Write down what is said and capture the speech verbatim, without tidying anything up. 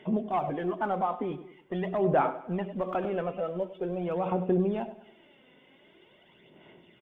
مقابل انه انا بعطيه اللي اودع نسبه قليله مثلا نص في المية واحد في المية